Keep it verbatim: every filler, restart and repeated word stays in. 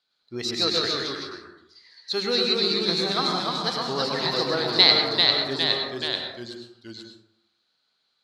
Do a skill tree. So it's really unique. It's like, oh, that's cool. Like, you have to learn net, net, net, net.